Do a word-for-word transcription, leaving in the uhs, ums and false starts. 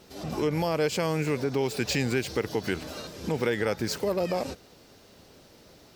În mare, așa, în jur de două sute cincizeci per copil. Nu prea e gratis școala, dar